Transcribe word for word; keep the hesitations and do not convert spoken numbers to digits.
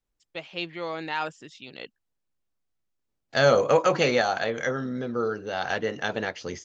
behavioral analysis unit. Oh, oh okay, yeah, I, I remember that. I didn't, I haven't actually